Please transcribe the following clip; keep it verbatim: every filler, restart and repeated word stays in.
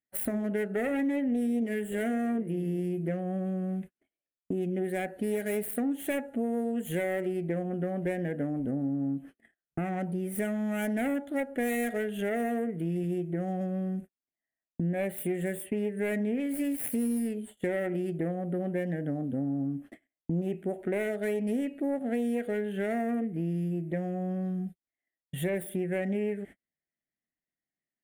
Fond de bonnes mines jolies dons. Il nous a tiré son chapeau, joli don, don, don, don, don, en disant à notre père, joli don. Monsieur, je suis venu ici, joli don, don, don, don, don, ni pour pleurer, ni pour rire, joli don. Je suis venu